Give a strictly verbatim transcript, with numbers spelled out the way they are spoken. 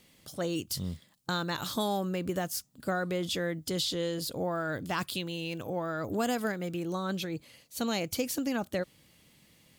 plate. Mm. Um, at home, maybe that's garbage or dishes or vacuuming or whatever it may be, laundry, something like that. Take something off there.